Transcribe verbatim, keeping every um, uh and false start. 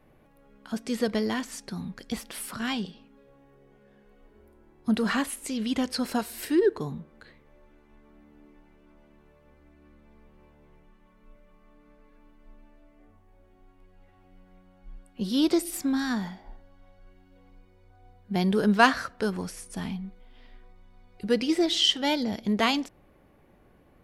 aus dieser Belastung ist frei und du hast sie wieder zur Verfügung. Jedes Mal, wenn du im Wachbewusstsein über diese Schwelle in dein